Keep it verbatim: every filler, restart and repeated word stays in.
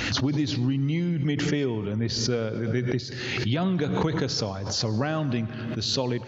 So with this renewed midfield and this uh, this younger, quicker side surrounding the solid